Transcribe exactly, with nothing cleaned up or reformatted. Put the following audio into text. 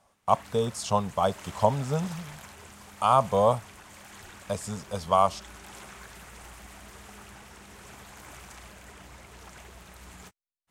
Updates schon weit gekommen sind, aber es, ist, es war